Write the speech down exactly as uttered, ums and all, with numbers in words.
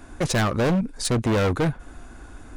"Get out then," said the ogre.